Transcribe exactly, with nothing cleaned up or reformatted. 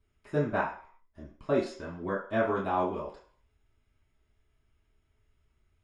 Take them back and place them wherever thou wilt.